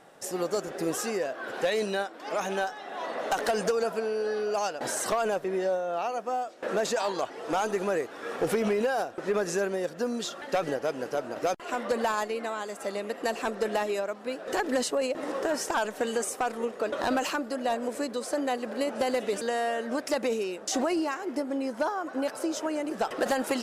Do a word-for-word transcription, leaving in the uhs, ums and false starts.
السلطات التونسية تعيننا، رحنا أقل دولة في العالم. السخانة في عرفة ما شاء الله ما عندك مريض، وفي ميناء الكليماتيزور ما يخدمش. تعبنا تعبنا تعبنا تعبنا. الحمد لله علينا وعلى سلامتنا، الحمد لله يا ربي. تعبنا شوية تعرف الصفر والكل، أما الحمد لله المفيد وصلنا لبلاد لا لاباس، الوتلة باهية شوية، عندهم نظام ناقصين شوية نظام، مثلا في